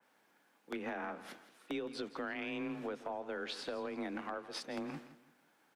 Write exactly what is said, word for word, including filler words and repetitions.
We have fields of grain with all their sowing and harvesting.